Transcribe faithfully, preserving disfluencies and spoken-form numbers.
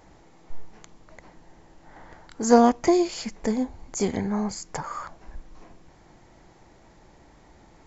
золотые хиты девяностых